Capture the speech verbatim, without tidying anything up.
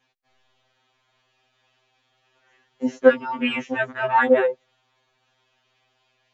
Ты что, не умеешь разговаривать?